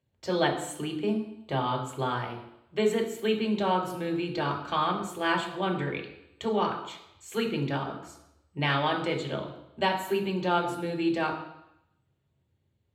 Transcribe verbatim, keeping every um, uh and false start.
To let sleeping dogs lie. Visit sleeping dogs movie dot com slash Wondery to watch Sleeping Dogs, now on digital. That's sleeping dogs movie dot com.